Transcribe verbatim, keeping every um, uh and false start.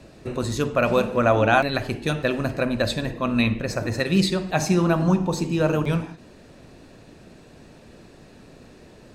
disposición para poder colaborar en la gestión de algunas tramitaciones con empresas de servicio. Ha sido una muy positiva reunión.